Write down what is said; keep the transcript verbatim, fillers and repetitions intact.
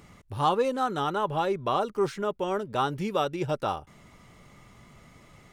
ભાવેના નાના ભાઈ બાલકૃષ્ણ પણ ગાંધીવાદી હતા.